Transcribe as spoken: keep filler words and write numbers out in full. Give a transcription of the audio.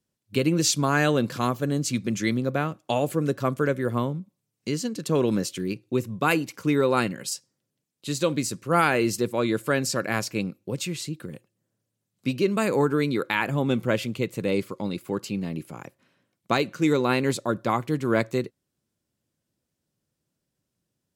Getting the smile and confidence you've been dreaming about, all from the comfort of your home, isn't a total mystery with Byte clear aligners. Just don't be surprised if all your friends start asking, what's your secret? Begin by ordering your at-home impression kit today for only fourteen ninety-five dollars. Byte clear aligners are doctor-directed